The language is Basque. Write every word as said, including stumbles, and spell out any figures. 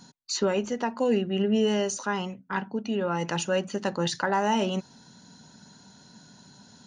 Zuhaitzetako ibilbideez gain, arku-tiroa eta zuhaitzetako eskalada egin daiteke.